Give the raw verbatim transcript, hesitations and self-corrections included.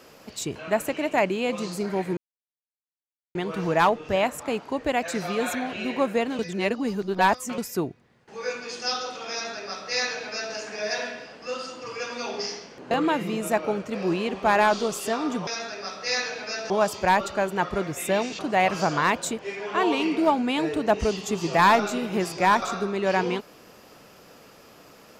da Secretaria de Desenvolvimento Rural, Pesca e Cooperativismo do Governo do Rio Grande do Sul. O Governo do Estado, através da Imater, através da S B R, lança o Programa Gaúcho. O programa visa contribuir para a adoção de boas práticas na produção da erva mate, além do aumento da produtividade, resgate do melhoramento